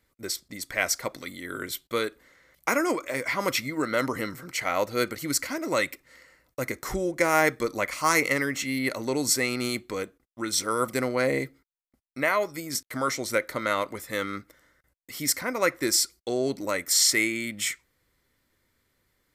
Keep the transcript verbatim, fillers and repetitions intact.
this these past couple of years. But I don't know how much you remember him from childhood, but he was kind of like like a cool guy, but like high energy, a little zany, but reserved in a way. Now these commercials that come out with him, he's kind of like this old, like, sage,